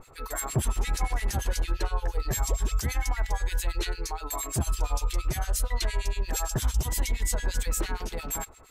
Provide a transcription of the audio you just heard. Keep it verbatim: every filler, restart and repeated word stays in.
the ground. We going up and you know it now. Green in my pockets and in my lungs, I'm smoking gasoline. Also you suck a straight sound and wow.